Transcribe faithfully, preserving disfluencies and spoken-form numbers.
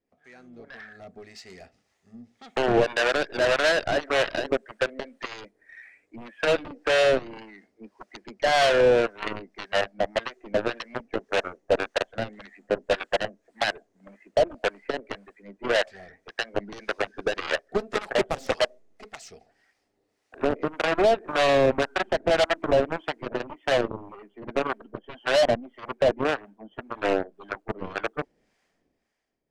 Con la policía. ¿Mm? Uh, la verdad, la verdad algo, algo totalmente insólito y injustificado, y que nos molesta y nos duele mucho por, por el personal municipal, por el personal municipal y policial que en definitiva claro. están conviviendo con su tarea. Cuéntanos qué pasó. ¿Qué pasó? En realidad lo, lo expresa claramente la denuncia que realiza el, el secretario de Protección Ciudadana, mi secretario, en función de lo, de lo ocurrido.